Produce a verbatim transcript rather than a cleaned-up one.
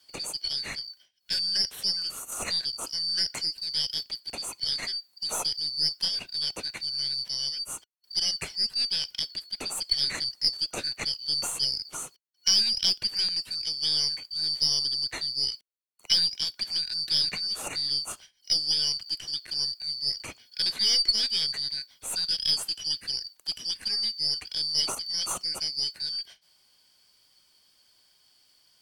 participation and not from the freedoms. I'm not talking about active participation. We certainly want that in our teaching and learning environments, but I'm talking about active participation of the teacher themselves. Are you actively looking around the environment in which you work? Are you actively engaging with students around the curriculum you want? And if you're on playground duty, see that as the curriculum. The curriculum we want, and most of my schools I work in